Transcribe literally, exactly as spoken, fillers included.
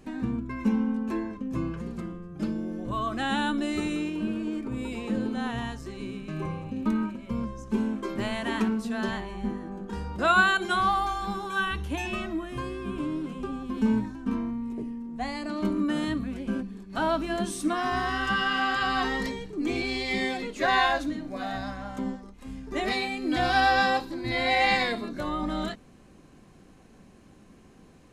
What I made realizes that I'm trying, though I know I can't win. That old memory of your smile, it nearly drives me wild. There ain't nothing ever gonna